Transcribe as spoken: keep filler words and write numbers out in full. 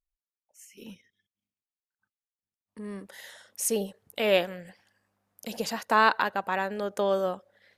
Sí. Mm, sí, em, es que ya está acaparando todo.